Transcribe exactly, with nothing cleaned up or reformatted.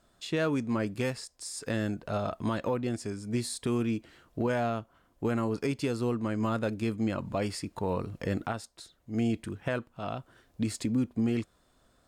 share with my guests and uh, my audiences this story where when I was eight years old, my mother gave me a bicycle and asked me to help her distribute milk